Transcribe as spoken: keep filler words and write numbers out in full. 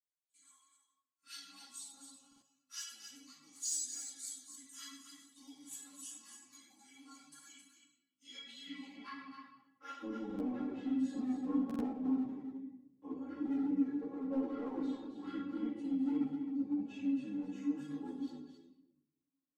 Продолжалось уже третий день и мучительно чувствовалось,